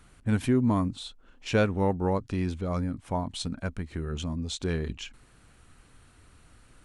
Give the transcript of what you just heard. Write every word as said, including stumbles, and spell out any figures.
In a few months, Shadwell brought these valiant fops and epicures on the stage.